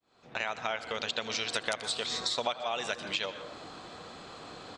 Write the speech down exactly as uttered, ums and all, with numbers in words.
hrát hardcore, takže tam můžu už takové prostě slova chvály zatím, že jo.